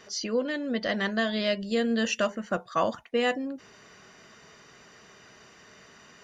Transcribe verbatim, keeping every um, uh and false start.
Reaktionen miteinander reagierende Stoffe verbraucht werden.